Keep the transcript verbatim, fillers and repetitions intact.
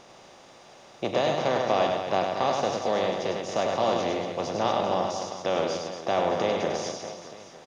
He then clarified that process-oriented psychology was not amongst those that were dangerous.